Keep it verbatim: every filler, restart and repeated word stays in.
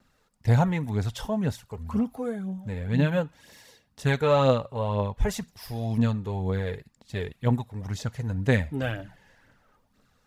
대한민국에서 처음이었을 겁니다. 그럴 거예요. 네, 왜냐하면 제가 어, 팔십구 년도에 이제 연극 공부를 시작했는데 네.